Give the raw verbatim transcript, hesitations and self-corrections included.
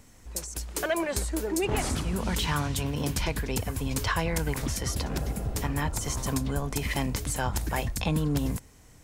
And I'm gonna sue them. We get... You are challenging the integrity of the entire legal system, and that system will defend itself by any means.